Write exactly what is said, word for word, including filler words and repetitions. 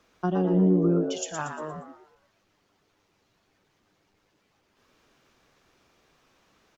not a new route to travel.